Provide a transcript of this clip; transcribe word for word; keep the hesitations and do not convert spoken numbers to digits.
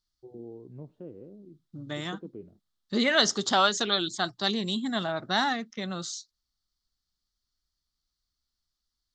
O no sé, ¿eh? ¿Usted Vea. qué opina? Yo no he escuchado eso, lo del salto alienígena, la verdad, es que nos